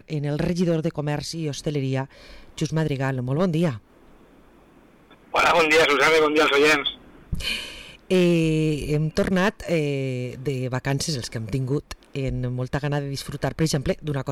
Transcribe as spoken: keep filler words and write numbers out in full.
en el regidor de Comerç i Hostaleria, Just Madrigal. Molt bon dia. Hola, bon dia, Susana, bon dia als oients. Eh, hem tornat eh, de vacances, els que hem tingut, en molta gana de disfrutar, per exemple, d'una cosa